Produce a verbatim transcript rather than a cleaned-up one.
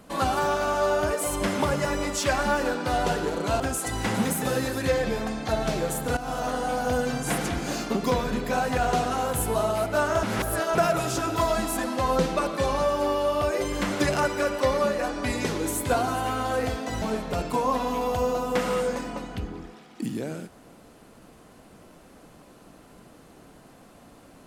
Моя нечаянная радость, несвоевременная страсть, горькая сладость, дороже мой земной покой. Ты от какой отбилась стай, мой такой я.